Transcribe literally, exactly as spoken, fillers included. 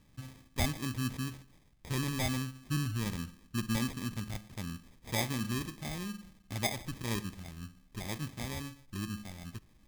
Ganz intensiv kennenlernen, hinhören, mit Menschen in Kontakt kommen, Sorgen und Nöte teilen, aber auch die Freuden teilen, Glauben feiern, Leben feiern.